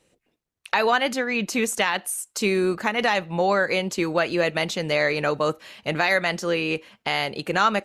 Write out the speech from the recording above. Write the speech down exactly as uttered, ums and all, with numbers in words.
I wanted to read two stats to kind of dive more into what you had mentioned there, you know, both environmentally and economically.